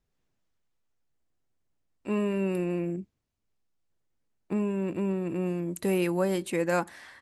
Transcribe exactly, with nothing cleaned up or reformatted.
嗯。嗯嗯嗯，对，我也觉得，